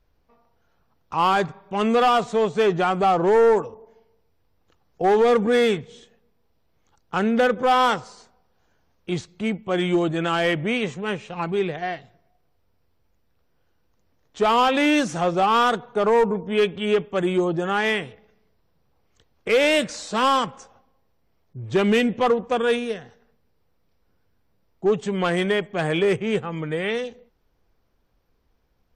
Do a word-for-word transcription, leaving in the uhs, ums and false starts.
आज पंद्रह सौ से ज्यादा रोड, ओवरब्रिज, अंडरपास, इसकी परियोजनाएं भी इसमें शामिल है। चालीस हजार करोड़ रुपए की ये परियोजनाएं एक साथ जमीन पर उतर रही है। कुछ महीने पहले ही हमने